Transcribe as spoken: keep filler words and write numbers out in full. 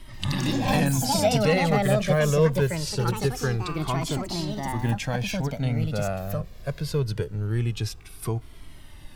And today, today we're going to try a little bit of a different concept. We're going to try shortening the episodes a bit and really just focus